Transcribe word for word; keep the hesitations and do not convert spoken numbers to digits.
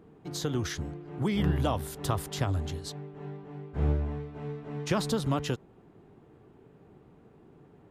Solution. We love tough challenges. Just as much as